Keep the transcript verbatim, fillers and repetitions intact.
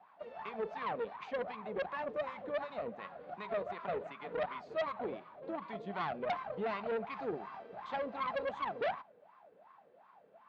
Emozioni, shopping divertente e conveniente. Negozi e prezzi che trovi solo qui. Tutti ci vanno. Vieni anche tu. Centro di Donosud.